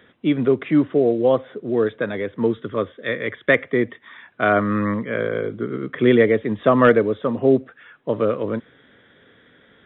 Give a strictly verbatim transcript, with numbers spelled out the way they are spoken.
even though Q four was worse than I guess most of us expected. Um, uh, clearly, I guess in summer there was some hope of a of an